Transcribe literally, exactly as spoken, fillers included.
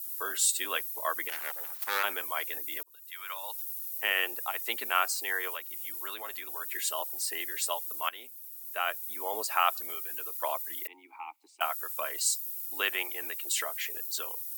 first too. Like, are we going to have enough time? Am I going to be able to do it all? And I think in that scenario, like if you really want to do the work yourself and save yourself the money, that you almost have to move into the property and you have to sacrifice living in the construction zone.